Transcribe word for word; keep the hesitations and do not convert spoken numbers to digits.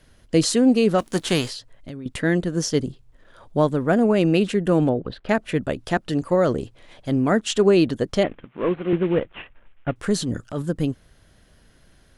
They soon gave up the chase and returned to the city, while the runaway major domo was captured by Captain Coralie and marched away to the tent of Rosalie the Witch, a prisoner of the Pink.